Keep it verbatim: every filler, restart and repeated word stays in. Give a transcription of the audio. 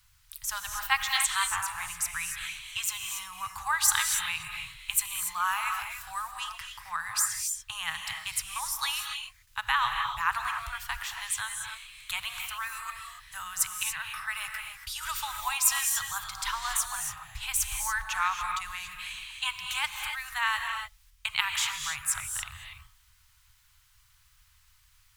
So the Perfectionist Half-Ass Writing Spree is a new course I'm doing. It's a new live four-week course, and it's mostly about battling perfectionism, getting through those inner critic, beautiful voices that love to tell us what a piss-poor job we're doing, and get through that and actually write something.